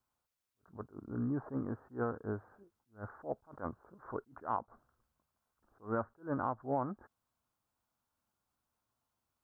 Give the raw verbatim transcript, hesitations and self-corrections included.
What the new thing is here is you have four patterns for each A R P. So we are still in A R P one.